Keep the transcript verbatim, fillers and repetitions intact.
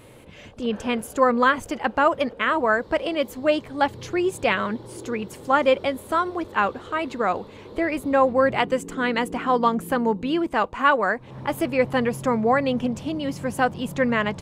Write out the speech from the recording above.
The intense storm lasted about an hour, but in its wake left trees down, streets flooded, and some without hydro. There is no word at this time as to how long some will be without power. A severe thunderstorm warning continues for southeastern Manitoba.